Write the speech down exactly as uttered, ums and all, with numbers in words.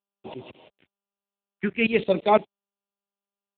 क्योंकि ये सरकार